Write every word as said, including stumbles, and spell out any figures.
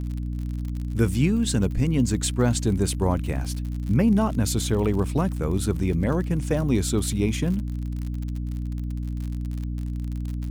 The views and opinions expressed in this broadcast may not necessarily reflect those of the American Family Association